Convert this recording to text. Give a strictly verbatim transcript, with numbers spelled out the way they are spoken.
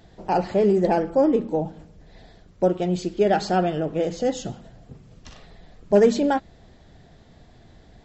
al gel hidroalcohólico, porque ni siquiera saben lo que es eso. Podéis imaginar